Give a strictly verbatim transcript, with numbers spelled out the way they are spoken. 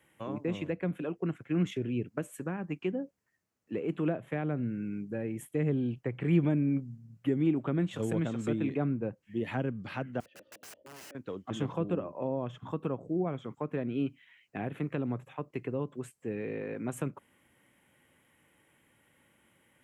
وإيتاشي ده اه. كان في الأول كنا فاكرينه شرير، بس بعد كده لقيته لا فعلا ده يستاهل تكريما جميل، وكمان شخصية هو من كان الشخصيات بي الجامدة. بيحارب حد عشان انت قلت لي عشان خاطر اخوه. اه عشان خاطر اخوه، علشان خاطر يعني ايه، يعني عارف انت لما تتحط كده وسط آه، مثلا